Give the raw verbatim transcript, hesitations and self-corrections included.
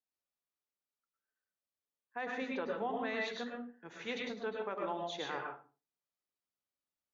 Hy fynt dat guon minsken in fierstente koartlânsje ha.